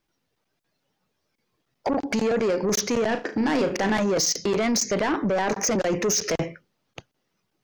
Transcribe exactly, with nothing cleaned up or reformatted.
Cookie horiek guztiak nahi eta nahi ez irenstera behartzen gaituzte.